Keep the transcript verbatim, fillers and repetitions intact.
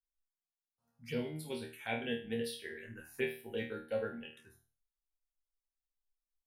Jones was a cabinet minister in the Fifth Labour government.